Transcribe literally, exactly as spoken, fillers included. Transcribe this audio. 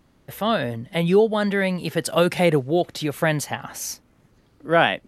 phone and you're wondering if it's okay to walk to your friend's house. Right.